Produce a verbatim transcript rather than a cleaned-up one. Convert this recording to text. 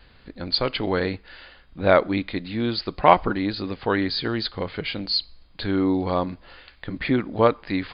in such a way that we could use the properties of the Fourier series coefficients to um, compute what the